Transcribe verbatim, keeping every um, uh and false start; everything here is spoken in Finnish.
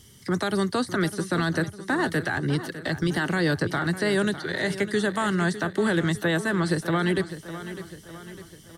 Mä tartun tosta, mistä sanoit, että päätetään niitä, että mitä rajoitetaan. Että se ei ole nyt ehkä kyse vaan noista puhelimista ja semmoisista, vaan yli...